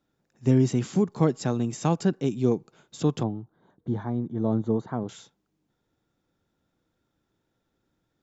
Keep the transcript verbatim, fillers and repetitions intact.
there is a food court selling Salted Egg Yolk Sotong behind Elonzo's house